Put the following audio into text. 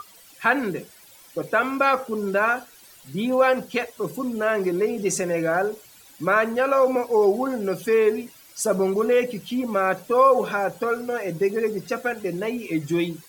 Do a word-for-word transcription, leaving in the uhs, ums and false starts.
hande ko Tambacounda diwan keɗɗo funnange leydi Sénégal ma nyalawma o wul no feewi sabu nguleki kima tow ha tolno e degré ji capanɗe nayi e joyi